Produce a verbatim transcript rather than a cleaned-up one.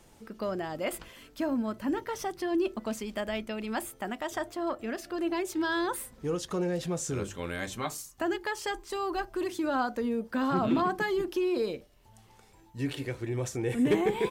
コーナーです。今日も田中社長にお越しいただいております。田中社長、よろしくお願いします。よろしくお願いします。よろしくお願いします。田中社長が来る日はというかまた雪雪が降りますね。ね